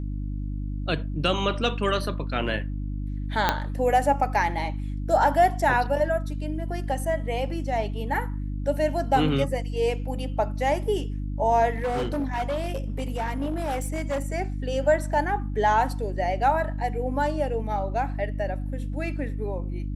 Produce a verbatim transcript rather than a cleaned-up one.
दम मतलब थोड़ा सा पकाना है? हाँ, थोड़ा सा पकाना है। तो अगर अच्छा। चावल और चिकन में कोई कसर रह भी जाएगी ना, तो फिर वो दम के हम्म जरिए पूरी पक जाएगी। और हम्म तुम्हारे बिरयानी में ऐसे जैसे फ्लेवर्स का ना ब्लास्ट हो जाएगा, और अरोमा ही अरोमा होगा, हर तरफ खुशबू ही खुशबू होगी।